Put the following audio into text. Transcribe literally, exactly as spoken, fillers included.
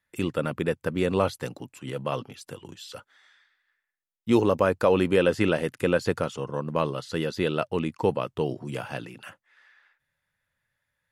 iltana pidettävien lastenkutsujen valmisteluissa. Juhlapaikka oli vielä sillä hetkellä Sekasorron vallassa ja siellä oli kova touhu ja hälinä.